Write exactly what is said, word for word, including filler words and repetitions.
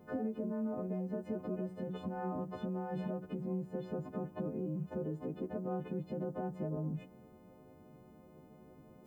Regionalna organizacja turystyczna otrzymała środki z Ministerstwa Sportu i Turystyki. To była oczywiście dotacja, bo